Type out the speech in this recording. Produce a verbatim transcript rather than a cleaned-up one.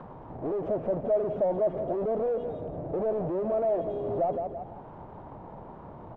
उन्नीस सौ सड़चालीस अगस्त पंद्रह इन्हें जो मैंने